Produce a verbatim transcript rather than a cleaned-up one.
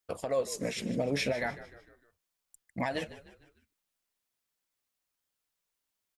خلاص مش ملوش رجعه. ما حدش